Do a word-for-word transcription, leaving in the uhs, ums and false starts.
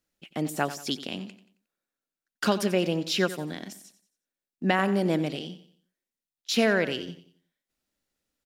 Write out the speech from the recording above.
and self-seeking, cultivating cheerfulness, magnanimity, charity,